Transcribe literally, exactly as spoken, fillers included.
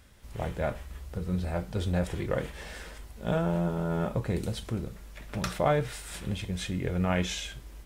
like that. That doesn't have doesn't have to be, right? Uh, okay, let's put it at zero point five, and as you can see, you have a nice